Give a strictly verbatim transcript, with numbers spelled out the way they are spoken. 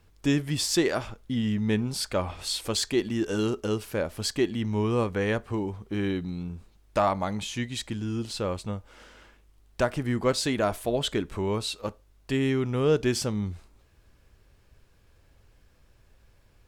Det vi ser i menneskers forskellige ad- adfærd, forskellige måder at være på, øhm, der er mange psykiske lidelser og sådan noget, der kan vi jo godt se, at der er forskel på os, og det er jo noget af det, som